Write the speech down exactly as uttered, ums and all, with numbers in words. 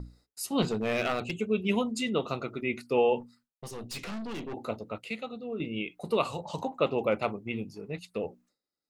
そうですよね。あの、結局日本人の感覚でいくと、ま、その時間通り動くかとか、計画通りにことがは運ぶかどうかで多分見るんですよね、きっと。